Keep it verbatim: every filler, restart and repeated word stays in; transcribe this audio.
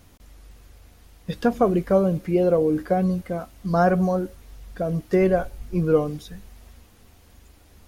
Está fabricado en piedra volcánica, mármol, cantera y bronce.